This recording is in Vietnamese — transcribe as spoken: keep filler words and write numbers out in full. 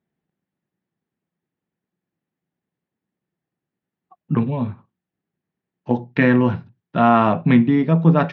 Đúng rồi. Ô kê luôn. Ờ, mình đi các quốc gia